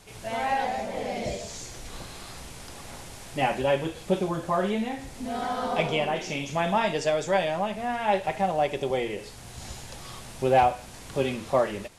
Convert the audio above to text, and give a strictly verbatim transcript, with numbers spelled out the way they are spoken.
Now, did I put the word party in there? No. Again, I changed my mind as I was writing. I'm like, ah, I, I kind of like it the way it is, without putting party in there.